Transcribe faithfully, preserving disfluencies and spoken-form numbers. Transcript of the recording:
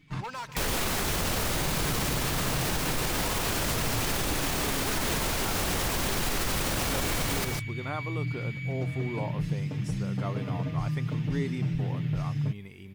We're not going to... We're going to have a look at an awful lot of things that are going on that I think are really important that our community